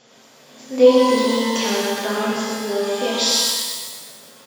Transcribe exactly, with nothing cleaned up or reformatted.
Lady can dance the fish.